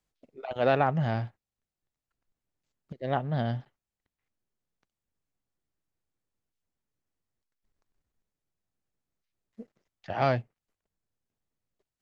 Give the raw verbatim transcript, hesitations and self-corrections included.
Là người ta lăn hả? Người ta lăn hả? Trời ơi.